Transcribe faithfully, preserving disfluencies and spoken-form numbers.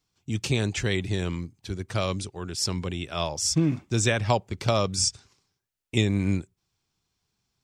you can trade him to the Cubs or to somebody else. Hmm. Does that help the Cubs in